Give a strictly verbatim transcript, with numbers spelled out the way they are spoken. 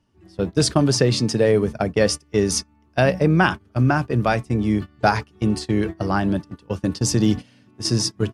So this conversation today with our guest is a, a map, a map inviting you back into alignment, into authenticity. This is re-